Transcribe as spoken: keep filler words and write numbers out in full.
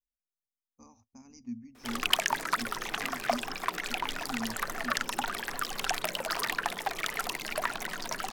Or, parler de budget...